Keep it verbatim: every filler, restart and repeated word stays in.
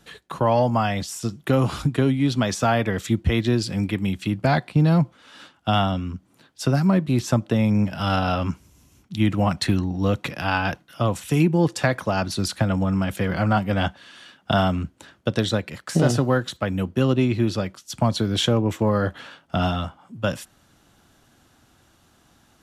crawl my, go, go use my site or a few pages and give me feedback, you know? Um, so that might be something, um, you'd want to look at. Oh, Fable Tech Labs was kind of one of my favorite. I'm not going to, um, but there's like Excessive yeah. Works by Nobility, who's like sponsored the show before. Uh, but